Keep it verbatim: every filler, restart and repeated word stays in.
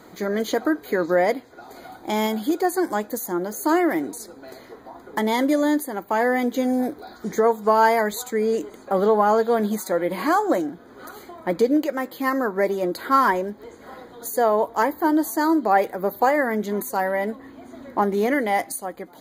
German Shepherd purebred, and he doesn't like the sound of sirens. An ambulance and a fire engine drove by our street a little while ago, and he started howling. I didn't get my camera ready in time, so I found a soundbite of a fire engine siren on the internet so I could